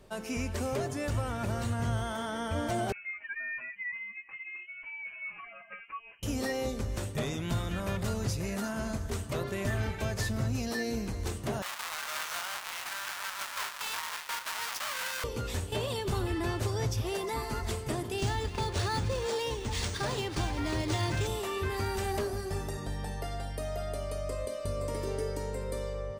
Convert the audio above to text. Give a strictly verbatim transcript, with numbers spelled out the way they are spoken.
आँखी खोजे बहाना खिले এই মন বুঝে না তোতে অল্প ছুঁইলে এই মন বুঝে না তোতে অল্প ভাবিলে হায় ভালো লাগে না